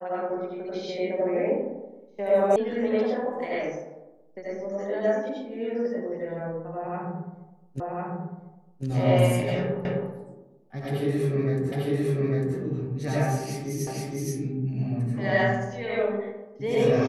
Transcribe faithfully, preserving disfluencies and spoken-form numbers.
aquela coisa de clichê também, chama Simplesmente Acontece. Não sei se você já assistiu, se você já ouviu falar. falar. Nossa, É, aquele filme, aquele filme é tudo. Já assisti, assisti sim, muito. Já assistiu? Gente,